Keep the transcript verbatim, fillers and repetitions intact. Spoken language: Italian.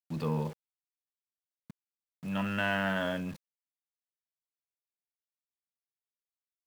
non